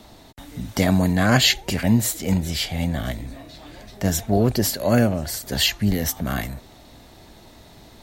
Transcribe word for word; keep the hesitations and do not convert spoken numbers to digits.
Der Monarch grinst in sich hinein: Das Brot ist eures, das Spiel ist mein.